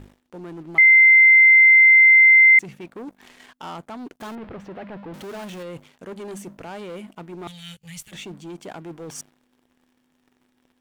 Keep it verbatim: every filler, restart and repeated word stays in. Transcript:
spomenúť ma specifiku. A tam, tam je proste taká kultúra, že rodina si praje, aby mal najstaršie dieťa, aby bol